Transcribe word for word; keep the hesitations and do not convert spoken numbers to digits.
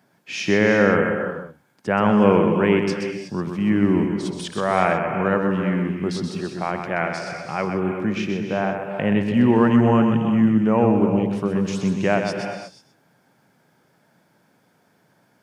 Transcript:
share, download, rate, review, subscribe, wherever you listen to your podcast. I would really appreciate that. And if you or anyone you know would make for an interesting guest,